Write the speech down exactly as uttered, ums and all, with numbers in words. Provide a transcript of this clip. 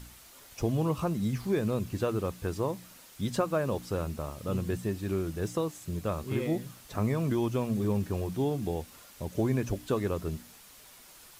조문을 한 이후에는 기자들 앞에서 이 차 가해는 없어야 한다라는 음. 메시지를 냈었습니다. 그리고 예. 장영 류호정 의원 경우도 뭐 고인의 족적이라든지